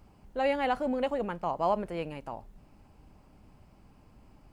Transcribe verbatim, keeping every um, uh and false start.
แล้วยังไงแล้วคือมึงได้คุยกับมันต่อป่ะว่ามันจะยังไงต่อ